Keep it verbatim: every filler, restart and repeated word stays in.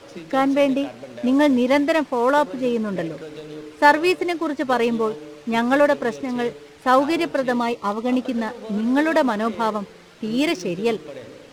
ക്കാൻ വേണ്ടി നിങ്ങൾ നിരന്തരം ഫോളോ അപ്പ് ചെയ്യുന്നുണ്ടല്ലോ. സർവീസിനെ കുറിച്ച് പറയുമ്പോൾ ഞങ്ങളുടെ പ്രശ്നങ്ങൾ സൗകര്യപ്രദമായി അവഗണിക്കുന്ന നിങ്ങളുടെ മനോഭാവം തീരെ ശരിയല്ല.